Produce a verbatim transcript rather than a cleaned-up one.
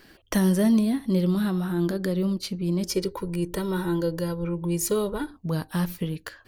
Tanzania nirimwe aha mahanga agari omu kibiina ekirikugiita amahanga ga burigwizooba bwa Africa.